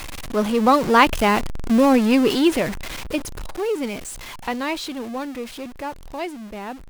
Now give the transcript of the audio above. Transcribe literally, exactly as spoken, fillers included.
Well, he won't like that, nor you either. It's poisonous, and I shouldn't wonder if you'd got poisoned, Bab.